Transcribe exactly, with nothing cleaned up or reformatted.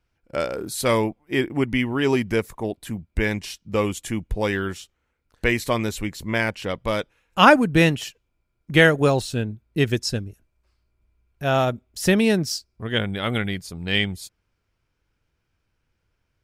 Uh, so it would be really difficult to bench those two players based on this week's matchup. But I would bench Garrett Wilson if it's Simeon. Uh, Simeon's. We're gonna. I'm gonna need some names.